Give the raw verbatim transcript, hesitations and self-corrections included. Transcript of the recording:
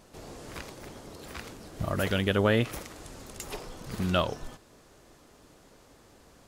Are they gonna get away? No.